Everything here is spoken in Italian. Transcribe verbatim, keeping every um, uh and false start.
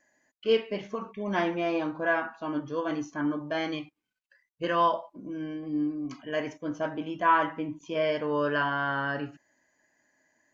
che per fortuna i miei ancora sono giovani, stanno bene, però mh, la responsabilità, il pensiero, la riflessione